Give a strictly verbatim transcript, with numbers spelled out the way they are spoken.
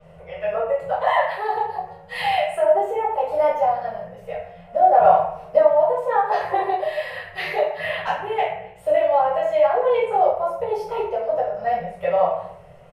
って乗ってたそう私だったらきなちゃん派なんですよ。どうだろう。でも私はあれそれも私あんまりそうコスプレしたいって思ったことないんですけど、